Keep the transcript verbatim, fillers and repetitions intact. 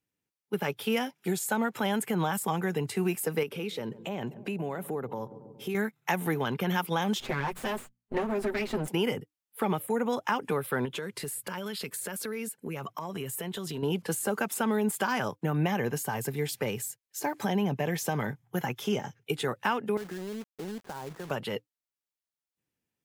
With IKEA, your summer plans can last longer than two weeks of vacation and be more affordable. Here, everyone can have lounge chair access, no reservations needed. From affordable outdoor furniture to stylish accessories, we have all the essentials you need to soak up summer in style, no matter the size of your space. Start planning a better summer with IKEA. It's your outdoor dream inside your budget.